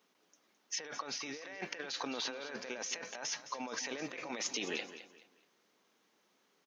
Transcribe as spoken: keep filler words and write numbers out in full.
Se lo considera entre los conocedores de las setas como excelente comestible.